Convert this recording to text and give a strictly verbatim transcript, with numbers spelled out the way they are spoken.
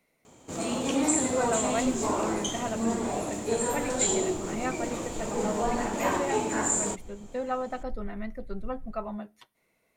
Wala mamalik sa kahalap mo balik teisele, kuna hea kvaliteet, aga laua pigem veel hea, sest valmistud töölaua taga tunneme end ka tunduvalt mugavamalt.